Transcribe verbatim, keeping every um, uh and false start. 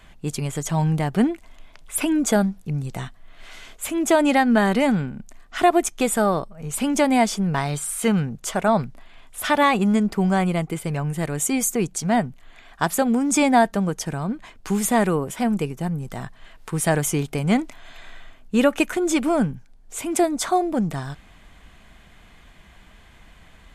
이 중에서 정답은 생전입니다. 생전이란 말은 할아버지께서 생전에 하신 말씀처럼 살아있는 동안이란 뜻의 명사로 쓰일 수도 있지만 앞선 문제에 나왔던 것처럼 부사로 사용되기도 합니다. 부사로 쓰일 때는 이렇게 큰 집은 생전 처음 본다.